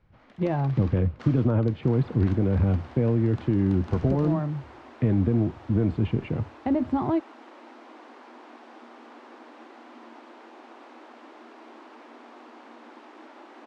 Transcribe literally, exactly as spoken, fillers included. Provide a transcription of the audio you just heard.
Yeah. Okay. He does not have a choice, or he's going to have failure to perform, perform. and then then it's a shit show. And it's not like